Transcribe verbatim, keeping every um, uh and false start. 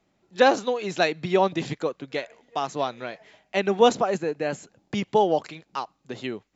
just know it's like beyond difficult to get past one right and the worst part is that there's people walking up the hill